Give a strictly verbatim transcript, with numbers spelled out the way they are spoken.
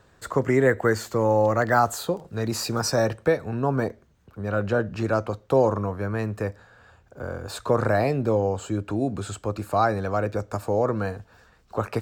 scoprire questo ragazzo, Nerissima Serpe, un nome che mi era già girato attorno ovviamente eh, scorrendo su YouTube, su Spotify, nelle varie piattaforme, qualche